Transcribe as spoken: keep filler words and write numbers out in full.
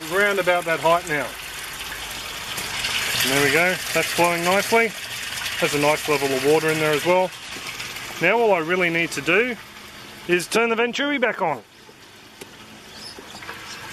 Around about that height now. And there we go, that's flowing nicely. There's a nice level of water in there as well. Now all I really need to do is turn the Venturi back on.